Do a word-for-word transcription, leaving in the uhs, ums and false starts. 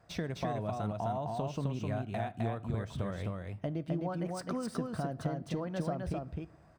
sure to follow, sure to follow us on, us on all, all social, social media, media at, at Your Queer Story. Story. And if you, and want, if you exclusive want exclusive content, content join us join on, us on Patreon.